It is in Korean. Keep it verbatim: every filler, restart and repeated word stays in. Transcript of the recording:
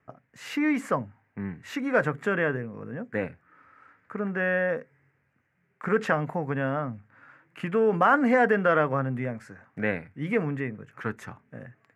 시의성, 음. 시기가 적절해야 되는 거거든요. 네. 그런데 그렇지 않고 그냥 기도만 해야 된다라고 하는 뉘앙스. 네. 이게 문제인 거죠. 그렇죠. 네.